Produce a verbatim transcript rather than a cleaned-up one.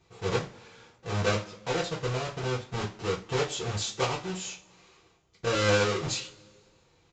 Omdat alles wat te maken heeft met uh, trots en status uh, is